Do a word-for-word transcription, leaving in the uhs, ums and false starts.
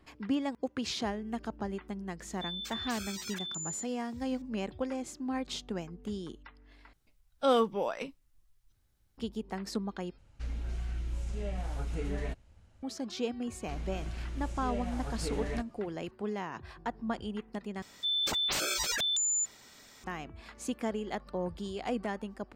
bilang opisyal na kapalit ng nagsarang tahanang pinakamasaya ngayong Miyerkules, March twentieth. Oh boy. Kikitang sumakay yeah. Okay. Sa G M A seven na pawang yeah. nakasuot ng kulay pula at mainit na tinang time. Si Karil at Ogie ay dating kapu